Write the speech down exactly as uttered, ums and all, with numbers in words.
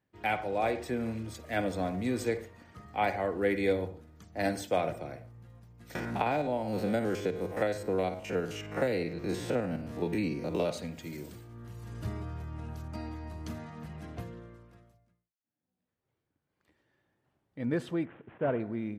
Apple iTunes, Amazon Music, iHeartRadio, and Spotify. I, along with the membership of Christ the Rock Church, pray that this sermon will be a blessing to you. In this week's study, we